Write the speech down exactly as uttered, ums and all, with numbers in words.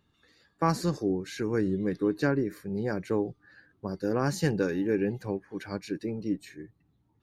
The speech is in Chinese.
巴斯湖是位于美国加利福尼亚州马德拉县的一个人口普查指定地区。